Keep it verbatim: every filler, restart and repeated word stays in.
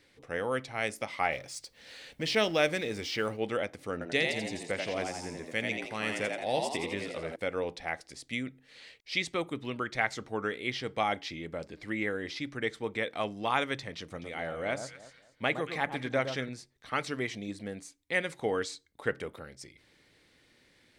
Prioritize the highest. Michelle Levin is a shareholder at the firm Dentons, who specializes in defending clients at all stages of a federal tax dispute. She spoke with Bloomberg tax reporter Aisha Bagchi about the three areas she predicts will get a lot of attention from the I R S: micro-captive deductions, conservation easements, and, of course, cryptocurrency.